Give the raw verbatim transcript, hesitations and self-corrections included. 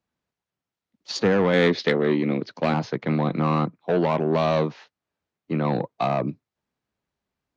Stay Away, Stay Away, you know, it's a classic and whatnot. Whole Lotta Love, you know, um